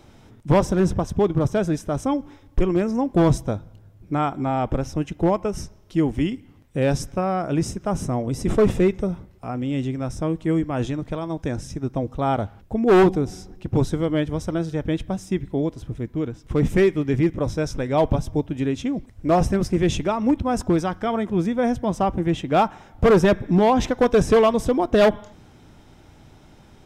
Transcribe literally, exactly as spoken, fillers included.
Vossa Excelência participou do processo de licitação? Pelo menos não consta na, na prestação de contas que eu vi esta licitação. E se foi feita, a minha indignação é que eu imagino que ela não tenha sido tão clara como outras, que possivelmente Vossa Excelência de repente participe com outras prefeituras. Foi feito o devido processo legal, participou tudo direitinho? Nós temos que investigar muito mais coisas. A Câmara, inclusive, é responsável por investigar, por exemplo, morte que aconteceu lá no seu motel.